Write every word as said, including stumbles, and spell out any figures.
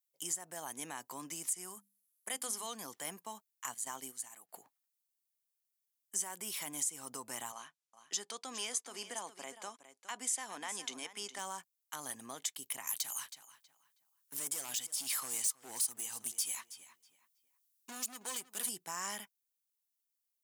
Izabela nemá kondíciu, preto zvolnil tempo a vzal ju za ruku. Zadýchane si ho doberala, že toto miesto vybral preto, aby sa ho na nič nepýtala a len mlčky kráčala. Vedela, že ticho je spôsob jeho bytia. Možno boli prvý pár,